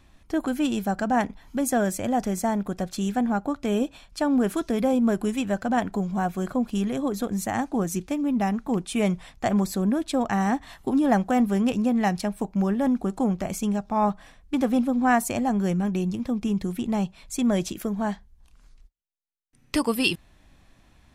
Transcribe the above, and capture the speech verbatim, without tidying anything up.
Thưa quý vị và các bạn, bây giờ sẽ là thời gian của tạp chí Văn hóa Quốc tế. Trong mười phút tới đây, mời quý vị và các bạn cùng hòa với không khí lễ hội rộn rã của dịp Tết Nguyên đán cổ truyền tại một số nước châu Á, cũng như làm quen với nghệ nhân làm trang phục múa lân cuối cùng tại Singapore. Biên tập viên Phương Hoa sẽ là người mang đến những thông tin thú vị này. Xin mời chị Phương Hoa. Thưa quý vị,